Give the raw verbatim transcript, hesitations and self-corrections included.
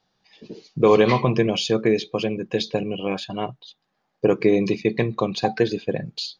Veurem a continuació que disposem de tres termes relacionats, però que identifiquen conceptes diferents.